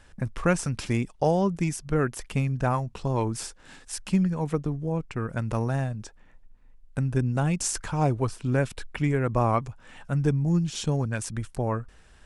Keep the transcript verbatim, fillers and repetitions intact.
And presently all these birds came down close, skimming over the water and the land. And the night sky was left clear above, and the moon shone as before.